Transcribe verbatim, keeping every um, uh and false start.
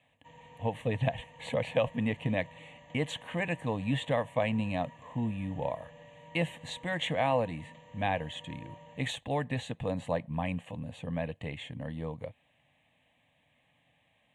hopefully that starts helping you connect. It's critical you start finding out who you are. If spirituality matters to you, explore disciplines like mindfulness or meditation or yoga.